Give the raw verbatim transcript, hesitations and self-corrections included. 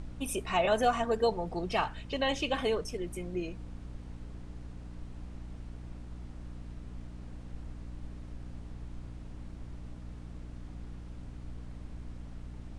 一起拍，然后最后还会给我们鼓掌，真的是一个很有趣的经历。